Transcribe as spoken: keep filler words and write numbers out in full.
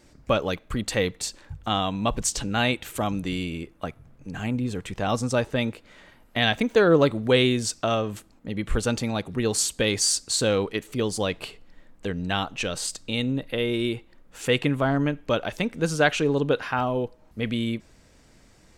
but like pre-taped, um, Muppets Tonight from the like nineties or two thousands, I think. And I think there are like ways of maybe presenting like real space so it feels like they're not just in a fake environment. But I think this is actually a little bit how maybe